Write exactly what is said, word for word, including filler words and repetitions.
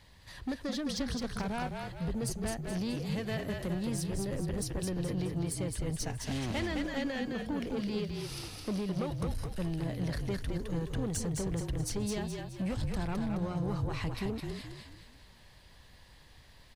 ما تنجمش تاخذ قرار بالنسبه لهذا التمييز بالنسبه للنساء التوانسه. انا انا نقول اللي اللي الموقف اللي خذته تونس الدوله التونسيه يحترم وهو حكيم.